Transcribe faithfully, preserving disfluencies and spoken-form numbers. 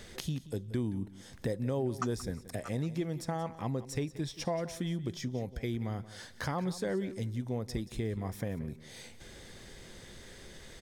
keep a dude that knows, listen, at any given time, I'm going to take this charge for you, but you're going to pay my commissary and you're going to take care of my family.